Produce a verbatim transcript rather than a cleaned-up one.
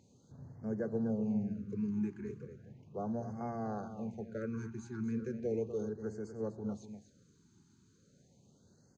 no ya como un, como un decreto. Vamos a enfocarnos especialmente en todo lo que es el proceso de vacunación.